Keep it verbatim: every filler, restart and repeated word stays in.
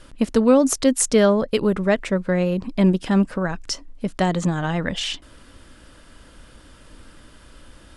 If the world stood still, it would retrograde and become corrupt, if that is not Irish.